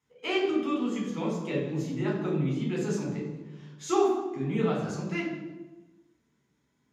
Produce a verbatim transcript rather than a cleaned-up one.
et toute autre substance qu'elle considère comme nuisible à sa santé. Sauf que nuire à sa santé,